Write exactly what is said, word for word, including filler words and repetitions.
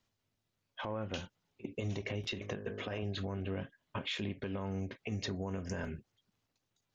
However, it indicated that the Plains Wanderer actually belonged into one of them.